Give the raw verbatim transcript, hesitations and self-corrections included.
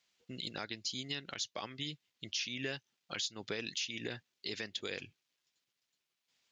in Argentinien als Bambi, in Chile als Nobel Chile evtl.